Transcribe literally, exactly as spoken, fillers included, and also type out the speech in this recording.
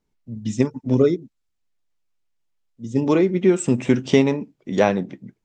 Bizim burayı bizim burayı biliyorsun, Türkiye'nin yani